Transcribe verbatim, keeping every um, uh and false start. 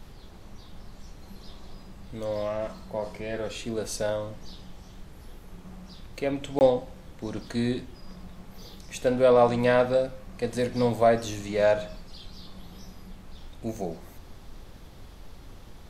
Não há qualquer oscilação, que é muito bom, porque estando ela alinhada, quer dizer que não vai desviar o voo.